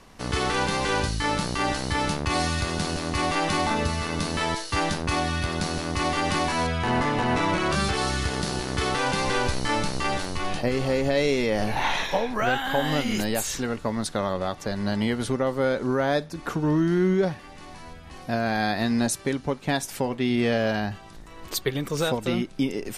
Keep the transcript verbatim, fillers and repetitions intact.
Hei, hei, hei. All right. Velkommen, hjertelig velkommen skal dere være til en ny episode av Rad Crew. Uh, en spillpodcast for de... Uh, spillinteresserte. For de,